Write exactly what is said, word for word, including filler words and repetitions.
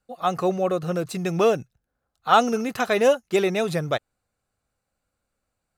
आंखौ मदद होनो थिनदोंमोन। आं नोंनि थाखायनो गेलेनायाव जेनबाय!